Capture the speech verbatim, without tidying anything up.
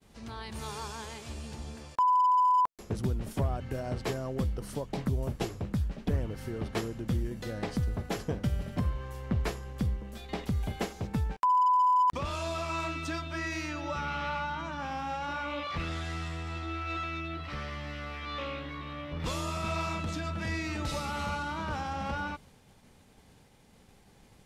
My mind. It's when the fire dies down, what the fuck you going through? Damn, it feels good to be a gangster. Born to be wild. Born to be wild.